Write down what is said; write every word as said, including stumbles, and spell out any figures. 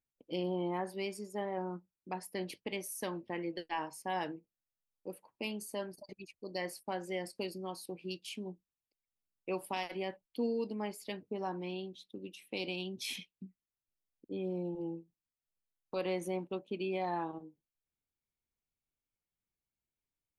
É, às vezes é bastante pressão para lidar, sabe? Eu fico pensando se a gente pudesse fazer as coisas no nosso ritmo, eu faria tudo mais tranquilamente, tudo diferente. E, por exemplo, eu queria